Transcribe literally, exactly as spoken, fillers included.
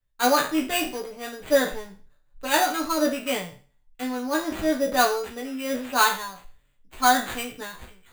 I want to be faithful to him and serve him, but I don't know how to begin, and when one has served the devil as many years as I have, it's hard to change masters.